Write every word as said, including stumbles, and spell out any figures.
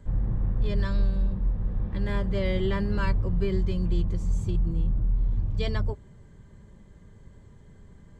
Yan ang another landmark o building dito sa Sydney. Diyan ako